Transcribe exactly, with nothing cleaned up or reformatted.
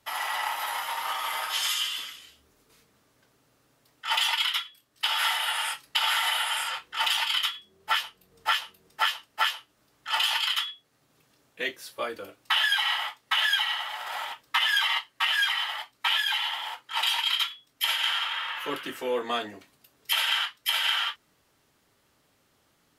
X-Fighter. forty-four Magnum.